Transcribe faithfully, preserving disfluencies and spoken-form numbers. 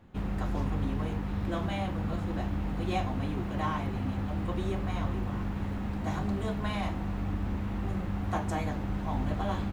กับคนคนนี้เว้ยแล้วแม่มึงก็คือแบบมึงก็แยกออกมาอยู่ก็ได้อะไรเงี้ยแล้วมึงก็ไปเยี่ยมแม่ดีกว่าแต่ถ้ามึงเลือกแม่มึงตัดใจจากอ๋องได้ปะล่ะ